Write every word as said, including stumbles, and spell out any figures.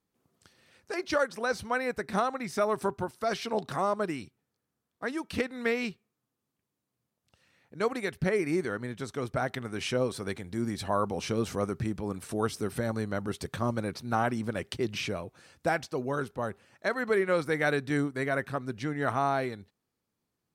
They charge less money at the Comedy Cellar for professional comedy. Are you kidding me? And nobody gets paid either. I mean, it just goes back into the show so they can do these horrible shows for other people and force their family members to come, and it's not even a kid show. That's the worst part. Everybody knows they got to do, they got to come to junior high and